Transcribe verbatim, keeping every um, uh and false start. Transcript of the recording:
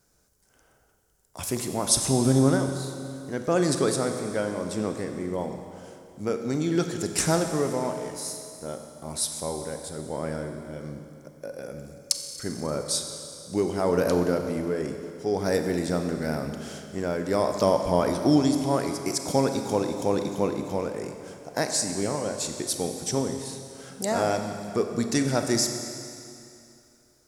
I think it wipes the floor with anyone else. You know, Berlin's got its own thing going on, do not get me wrong. But when you look at the calibre of artists that us, Fold, X O Y O, um, um, Printworks, Will Howard at L W E, Jorge at Village Underground, you know, the Art of Dark parties, all these parties, it's quality, quality, quality, quality, quality. But actually, we are actually a bit spoilt for choice. Yeah. Um, but we do have this